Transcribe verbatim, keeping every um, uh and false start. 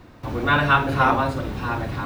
ขอบคุณมากนะครับนะครับว่าสวัสดิภาพนะครับ